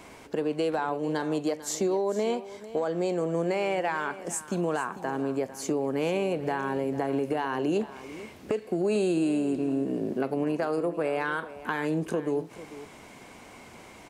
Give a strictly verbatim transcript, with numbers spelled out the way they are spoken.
prevedeva una mediazione, o almeno non era stimolata la mediazione dai, dai legali, per cui la Comunità Europea ha introdotto